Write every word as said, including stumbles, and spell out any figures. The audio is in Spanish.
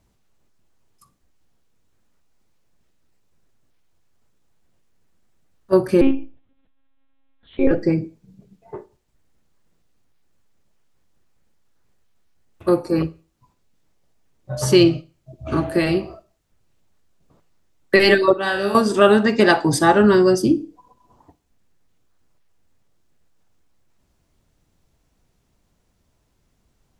Ok, sí, ok, ok, sí, ok. Pero raros, raros de que la acusaron o algo así.